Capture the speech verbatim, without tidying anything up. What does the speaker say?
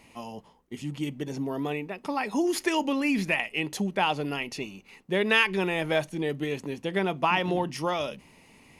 oh, if you give business more money, that, like, who still believes that in two thousand nineteen? They're not going to invest in their business. They're going to buy more drug.